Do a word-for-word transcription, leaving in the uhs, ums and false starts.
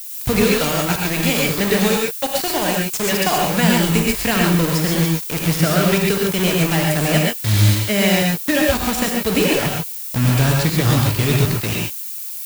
på grund av att du är gay. Men du har ju också varit, som jag sa, väldigt framgångsrik frisör och byggt upp din egen verksamhet. Eh, hur har pappa sett på det då? Men där tycker jag han tycker är duktig.